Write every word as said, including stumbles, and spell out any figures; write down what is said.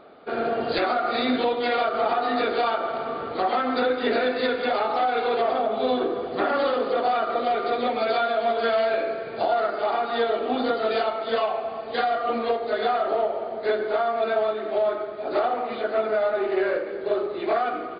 जहाँ तीन सौ तेरह सहाबी के साथ कमांडर की हैसियत से आता है तो जहाँ हुजूर मोहम्मद मुस्तफा सल्लल्लाहु अलैहि वसल्लम मैदान अमल में आए और सहाबी रसूल से दरियाफ्त किया, क्या तुम लोग तैयार हो कि सामने वाली फौज हजारों की शक्ल में आ रही है, तो ईमान